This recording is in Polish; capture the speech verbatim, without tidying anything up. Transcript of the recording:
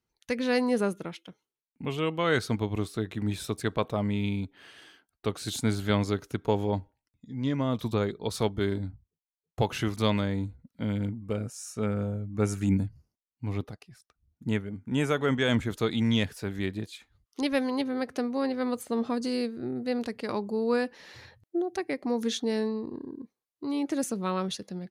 Także nie zazdroszczę. Może oboje są po prostu jakimiś socjopatami, toksyczny związek typowo. Nie ma tutaj osoby pokrzywdzonej bez, bez winy. Może tak jest. Nie wiem. Nie zagłębiałem się w to i nie chcę wiedzieć. Nie wiem, nie wiem jak tam było, nie wiem o co tam chodzi. Wiem takie ogóły. No tak jak mówisz, nie, nie interesowałam się tym